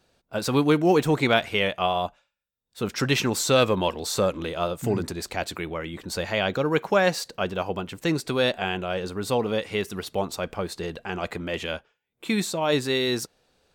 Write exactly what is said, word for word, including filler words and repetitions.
Uh, so we, we, what we're talking about here are sort of traditional server models, certainly, uh, fall mm. into this category where you can say, hey, I got a request, I did a whole bunch of things to it, and I, as a result of it, here's the response I posted, and I can measure queue sizes,